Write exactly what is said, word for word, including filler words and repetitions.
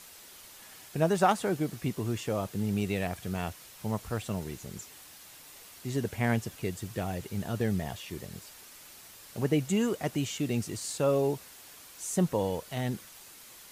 But now there's also a group of people who show up in the immediate aftermath for more personal reasons. These are the parents of kids who've died in other mass shootings. And what they do at these shootings is so simple and